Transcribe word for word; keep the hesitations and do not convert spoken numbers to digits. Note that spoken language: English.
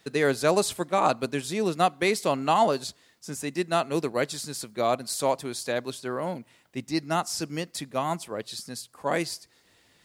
that they are zealous for God, but their zeal is not based on knowledge, since they did not know the righteousness of God and sought to establish their own. They did not submit to God's righteousness. Christ